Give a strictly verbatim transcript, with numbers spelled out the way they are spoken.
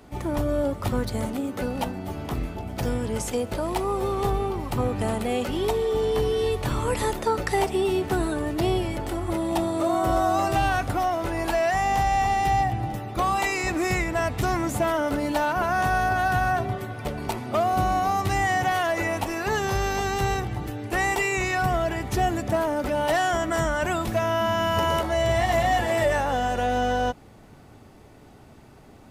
तो खो जाने दो, दूर से तो होगा नहीं, थोड़ा तो करीब आने दो। लाखों मिले कोई भी ना तुम सा मिला, ओ मेरा ये दिल तेरी ओर चलता गया ना रुका मेरे यारा।